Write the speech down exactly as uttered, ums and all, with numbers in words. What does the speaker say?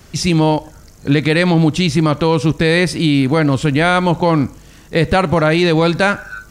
Le queremos muchísimo a todos ustedes y bueno, soñábamos con estar por ahí de vuelta.